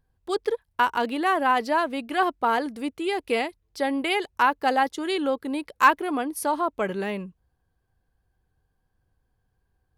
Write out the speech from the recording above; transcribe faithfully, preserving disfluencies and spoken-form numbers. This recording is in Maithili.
पुत्र आ अगिला राजा विग्रहपाल द्वितीयकेँ चण्डेल आ कलाचुरी लोकनिक आक्रमण सहय पड़लनि।